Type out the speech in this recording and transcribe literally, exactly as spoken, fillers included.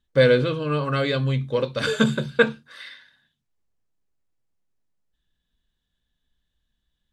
Pero eso es una, una vida muy corta.